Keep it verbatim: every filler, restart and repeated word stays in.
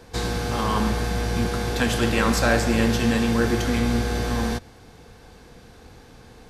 Um, you could potentially downsize the engine anywhere between